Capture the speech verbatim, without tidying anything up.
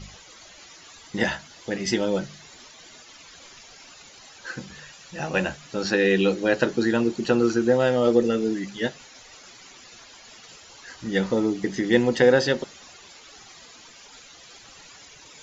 Ya, buenísimo, igual. Ya, buena. Entonces lo, voy a estar cocinando escuchando ese tema y me voy a acordar de ti, ¿ya? Ya, juego, que estés bien, muchas gracias.